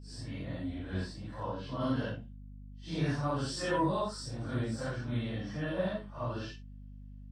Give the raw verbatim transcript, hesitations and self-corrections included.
C N University College London. She has published several books, including Social Media in Trinidad, published